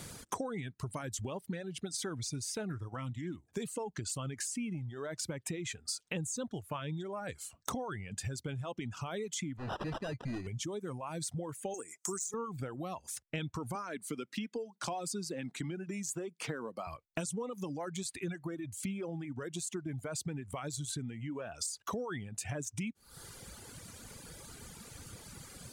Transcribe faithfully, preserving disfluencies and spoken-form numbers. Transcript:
Corient provides wealth management services centered around you. They focus on exceeding your expectations and simplifying your life. Corient has been helping high achievers enjoy their lives more fully, preserve their wealth, and provide for the people, causes, and communities they care about. As one of the largest integrated fee-only registered investment advisors in the U S, Corient has deep...